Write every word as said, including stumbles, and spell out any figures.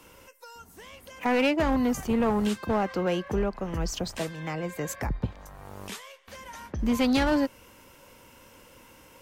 Agrega un estilo único a tu vehículo con nuestros terminales de escape. Diseñados